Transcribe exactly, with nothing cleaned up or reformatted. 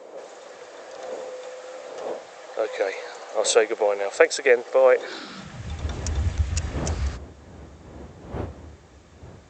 Okay, I'll say goodbye now. Thanks again, bye.